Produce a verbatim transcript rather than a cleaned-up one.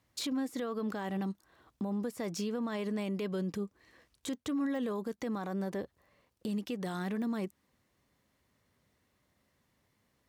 Alzheimer's രോഗം കാരണം മുമ്പ് സജീവമായിരുന്ന എൻ്റെ ബന്ധു ചുറ്റുമുള്ള ലോകത്തെ മറന്നത് എനിക്ക് ദാരുണമായി.